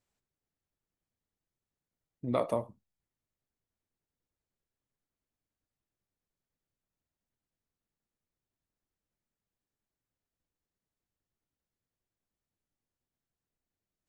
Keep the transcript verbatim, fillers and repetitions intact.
لا طبعا.